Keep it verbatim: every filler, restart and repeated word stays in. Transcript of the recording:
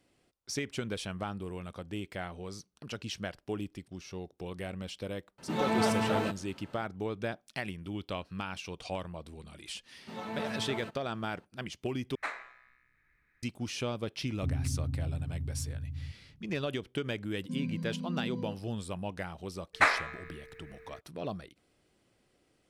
Szép csöndesen vándorolnak a dé ká-hoz, nem csak ismert politikusok, polgármesterek, szinte az összes ellenzéki pártból, de elindult a másod-harmad vonal is. A jelenséget talán már nem is politikussal vagy csillagásszal kellene megbeszélni. Minél nagyobb tömegű egy égitest, annál jobban vonzza magához a kisebb objektumokat. Valamelyik